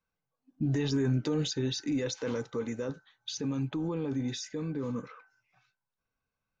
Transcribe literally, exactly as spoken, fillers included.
Desde entonces y hasta la actualidad se mantuvo en la División de Honor.